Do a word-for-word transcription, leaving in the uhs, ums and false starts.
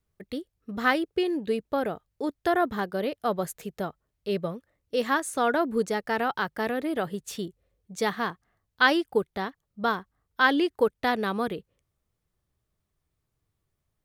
ଟି ଭାଇପିନ୍ ଦ୍ୱୀପର ଉତ୍ତର ଭାଗରେ ଅବସ୍ଥିତ ଏବଂ ଏହା ଷଡ଼ଭୁଜାକାର ଆକାରରେ ରହିଛି, ଯାହା ଆୟିକୋଟ୍ଟା ବା ଆଲିକୋଟ୍ଟା ନାମରେ